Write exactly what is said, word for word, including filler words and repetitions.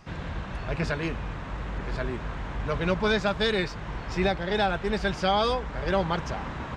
Hay que salir, hay que salir. Lo que no puedes hacer es, si la carrera la tienes el sábado, carrera o marcha.